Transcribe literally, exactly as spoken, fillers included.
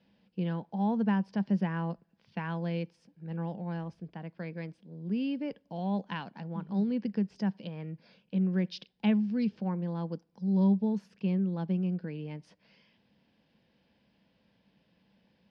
You know, all the bad stuff is out. Phthalates, mineral oil, synthetic fragrance, leave it all out. I want only the good stuff in. Enriched every formula with global skin loving ingredients.